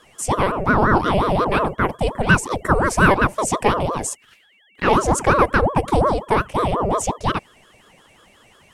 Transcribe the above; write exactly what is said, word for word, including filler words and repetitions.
Se andaba en partículas y cómo se habla física de ellas. A esa escala tan pequeñita que ni siquiera